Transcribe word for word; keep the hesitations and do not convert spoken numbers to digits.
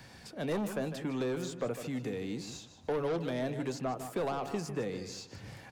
an infant who lives but a few days, or an old man who does not fill out his days.